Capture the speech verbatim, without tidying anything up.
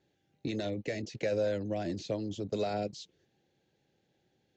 you know, getting together and writing songs with the lads.